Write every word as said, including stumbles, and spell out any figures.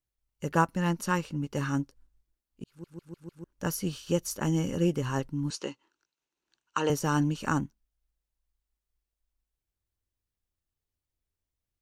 Er gab mir ein Zeichen mit der Hand, ich wusste, dass ich jetzt eine Rede halten musste. Alle sahen mich an.